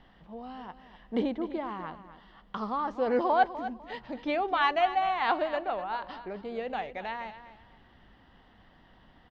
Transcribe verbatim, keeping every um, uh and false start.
เพราะว่าดีทุกอย่างอ๋อส่วนลดคิ้วมาแน่ๆเพราะฉะนั้นบอกว่าลดเยอะๆหน่อยก็ได้